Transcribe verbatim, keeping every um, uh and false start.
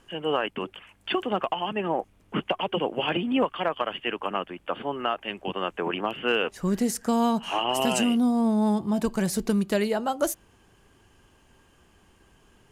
鮮度台とちょっとなんか雨が降った後の割にはカラカラしてるかなといったそんな天候となっております。そうですか。スタジオの窓から外見たら山が